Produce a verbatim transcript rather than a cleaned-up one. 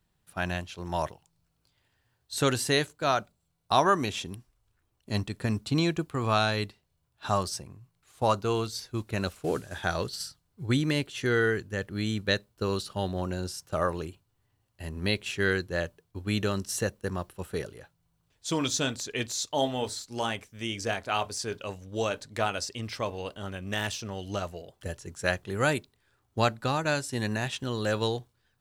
financial model. So to safeguard our mission and to continue to provide housing for those who can afford a house, we make sure that we vet those homeowners thoroughly and make sure that we don't set them up for failure. So in a sense, it's almost like the exact opposite of what got us in trouble on a national level. That's exactly right. What got us in a national level